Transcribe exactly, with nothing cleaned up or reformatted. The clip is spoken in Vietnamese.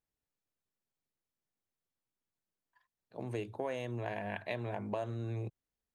Công việc của em là em làm bên